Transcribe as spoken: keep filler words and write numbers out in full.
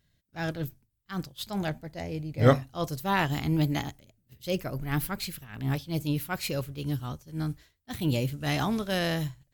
waren er een aantal standaardpartijen die er ja. altijd waren. En met na, zeker ook na een fractievergadering had je net in je fractie over dingen gehad. En dan, dan ging je even bij andere